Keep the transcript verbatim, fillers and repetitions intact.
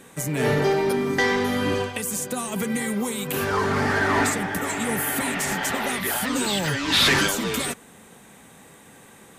Isn't it? It's the start of a new week, so put your feet to that floor.